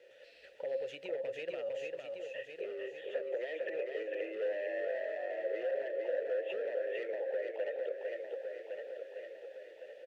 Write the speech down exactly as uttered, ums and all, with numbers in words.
Como positivo, confirmado, confirmado, confirmado. Exactamente. El día viernes, como te decimos, decimos con el conecto, conecto, conecto, conecto.